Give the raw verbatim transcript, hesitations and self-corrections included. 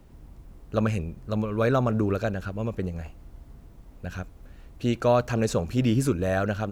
เรามาเห็นเราไว้เรามาดูแล้วกันนะครับว่ามันเป็นยังไงนะครับพี่ก็ทำในส่วนพี่ดีที่สุดแล้วนะครับ